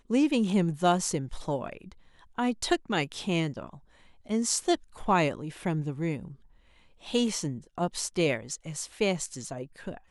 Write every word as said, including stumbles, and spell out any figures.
Leaving him thus employed, I took my candle and slipped quietly from the room, hastened upstairs as fast as I could.